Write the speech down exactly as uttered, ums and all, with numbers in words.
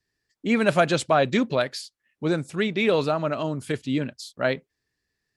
Even if I just buy a duplex, within three deals, I'm going to own fifty units, right?